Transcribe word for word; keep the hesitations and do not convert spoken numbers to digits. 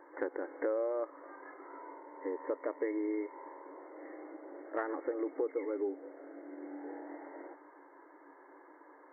Dadah esot kabeh iki ra ono sing luput kok kowe.